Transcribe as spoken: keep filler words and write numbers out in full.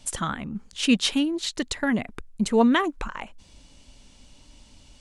This time, she changed the turnip into a magpie.